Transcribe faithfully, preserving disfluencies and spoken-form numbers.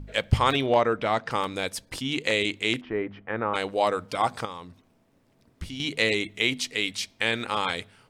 at Pani Water dot com. That's P A H H N I water dot com. P A H H N I